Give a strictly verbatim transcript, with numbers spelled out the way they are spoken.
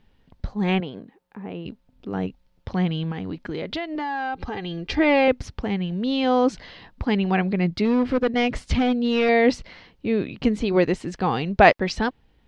planning. I like planning my weekly agenda, planning trips, planning meals, planning what I'm going to do for the next ten years. You, you can see where this is going. But for some,